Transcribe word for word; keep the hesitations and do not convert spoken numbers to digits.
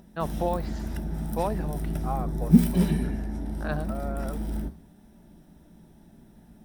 Não, pós. Pós-rock. Ah, pós-rock. Aham. Uhum. Uh...